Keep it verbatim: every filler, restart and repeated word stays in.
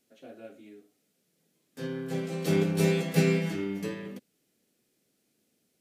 which I love you.